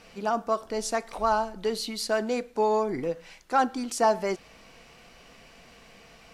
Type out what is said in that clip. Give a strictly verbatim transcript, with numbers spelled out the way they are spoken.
Il emportait sa croix dessus son épaule quand il savait